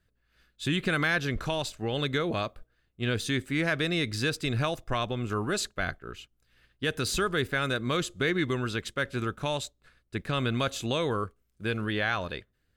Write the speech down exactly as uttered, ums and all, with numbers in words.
So you can imagine costs will only go up. You know, so if you have any existing health problems or risk factors. Yet the survey found that most baby boomers expected their costs to come in much lower than reality.